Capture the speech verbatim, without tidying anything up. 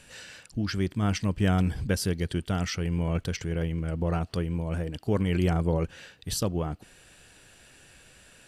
Húsvét másnapján beszélgető társaimmal, testvéreimmel, barátaimmal, Heine Kornéliával és Szabó Ákos